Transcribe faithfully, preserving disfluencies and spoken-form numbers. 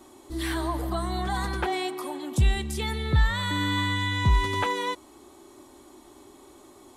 好慌乱被恐惧填满。